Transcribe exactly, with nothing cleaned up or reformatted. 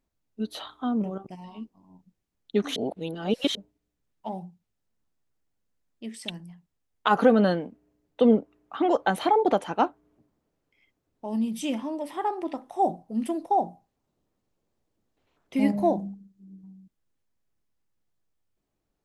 이거 참 어렵다. 어렵네. 어, 육십오이나 이게 십- 어, 육십 아니야. 아 그러면은 좀 한국 아 사람보다 작아? 아니지, 한국 사람보다 커. 엄청 커. 되게 어, 커.